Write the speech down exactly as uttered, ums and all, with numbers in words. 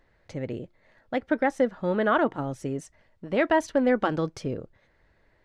activity. Like Progressive home and auto policies, they're best when they're bundled too.